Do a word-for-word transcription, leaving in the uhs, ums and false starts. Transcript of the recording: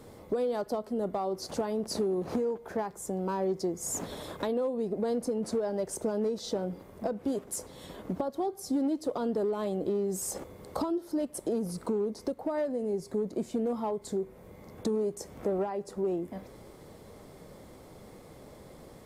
when you're talking about trying to heal cracks in marriages. I know we went into an explanation a bit, but what you need to underline is conflict is good, the quarreling is good if you know how to do it the right way. Yeah.